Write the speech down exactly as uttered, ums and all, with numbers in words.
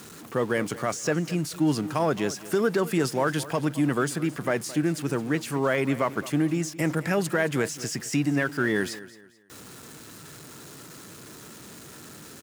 Programs across seventeen schools and colleges, Philadelphia's largest public university provides students with a rich variety of opportunities and propels graduates to succeed in their careers.